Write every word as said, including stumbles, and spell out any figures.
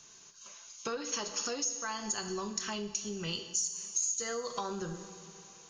Both had close friends and longtime teammates still on the